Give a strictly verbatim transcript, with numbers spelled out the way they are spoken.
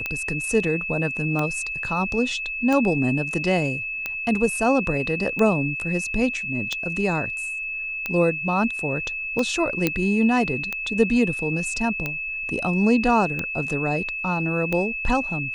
was considered one of the most accomplished noblemen of the day, and was celebrated at Rome for his patronage of the arts. Lord Montfort will shortly be united to the beautiful Miss Temple, the only daughter of the Right Honourable Pelham